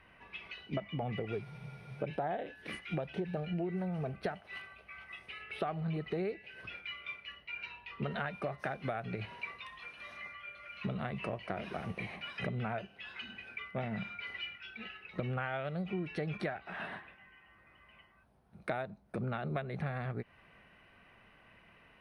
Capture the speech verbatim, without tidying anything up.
bật bong từ vịnh vận tái bật thiết tăng bốn năng mình chặt xong như thế mình ai có các bạn đi mình ai có các bạn đi cầm nào và cầm nào nó cứ tranh chạ cả cầm nào bạn đi tha